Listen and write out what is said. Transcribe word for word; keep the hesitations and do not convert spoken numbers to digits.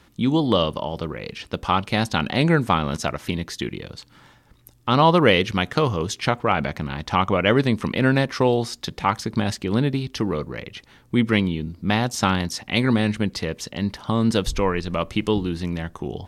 you will love All the Rage, the podcast on anger and violence out of Phoenix Studios. On All the Rage, my co-host Chuck Rybeck and I talk about everything from internet trolls to toxic masculinity to road rage. We bring you mad science, anger management tips, and tons of stories about people losing their cool.